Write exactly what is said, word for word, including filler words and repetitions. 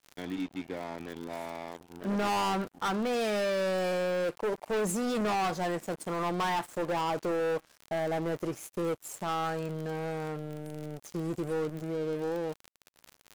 analitica nella, nella... No, a me co- così no, cioè nel senso non ho mai affogato eh, la mia tristezza in um, sì, tipo devo